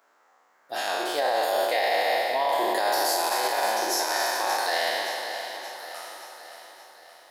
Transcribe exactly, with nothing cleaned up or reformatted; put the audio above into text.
มหาวิทยาลัยขอนแก่นมอบทุนการศึกษาให้การศึกษาขาดแคลน